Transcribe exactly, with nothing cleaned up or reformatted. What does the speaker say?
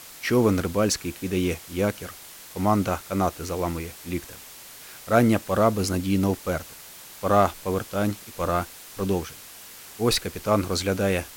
Човен рибальський кидає якір, команда канати заламує ліктем. Рання пора безнадійно вперта. Пора повертань і пора продовжень. Ось капітан розглядає